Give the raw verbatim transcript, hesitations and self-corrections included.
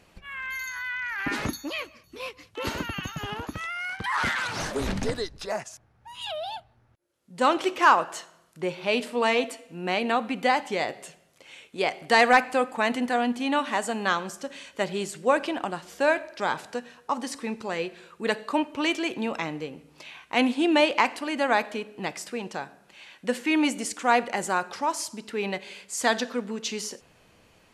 We did it, Jess. Don't leak out. The Hateful Eight may not be dead yet. Yet, director Quentin Tarantino has announced that he is working on a third draft of the screenplay with a completely new ending, and he may actually direct it next winter. The film is described as a cross between Sergio Corbucci's